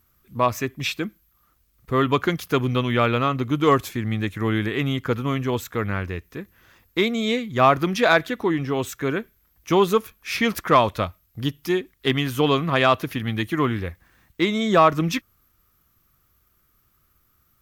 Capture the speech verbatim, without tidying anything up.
bahsetmiştim. Pearl Buck'ın kitabından uyarlanan The Good Earth filmindeki rolüyle en iyi kadın oyuncu Oscar'ını elde etti. En iyi yardımcı erkek oyuncu Oscar'ı Joseph Schildkraut'a gitti, Emile Zola'nın Hayatı filmindeki rolüyle. En iyi yardımcı